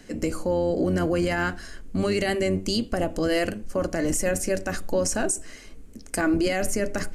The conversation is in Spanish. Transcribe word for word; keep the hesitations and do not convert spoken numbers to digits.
dejó una huella muy grande en ti para poder fortalecer ciertas cosas, cambiar ciertas